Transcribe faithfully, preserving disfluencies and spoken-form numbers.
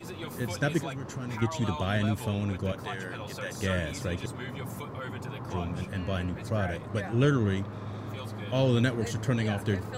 It's not because like we're trying to get you to buy a new phone and go out there and get that so gas, right? Just move your foot over to the clutch and, and buy a new it's product. Great. But yeah. literally, all of the networks are turning off their